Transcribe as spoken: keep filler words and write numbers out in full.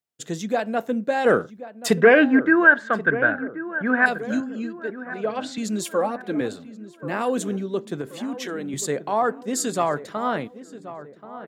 because you got nothing better. Nothing Today better. you do have something Today better. You, you have, have you, you, the, the off season is for optimism. Now is when you look to the future and you say, "Art, this is our time. This is our time."